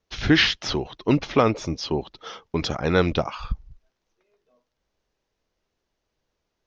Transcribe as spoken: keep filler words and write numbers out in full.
Fischzucht und Pflanzenzucht unter einem Dach.